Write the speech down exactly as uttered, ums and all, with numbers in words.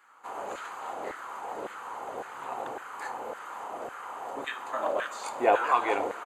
We'll get the lights. Yeah, I'll get them.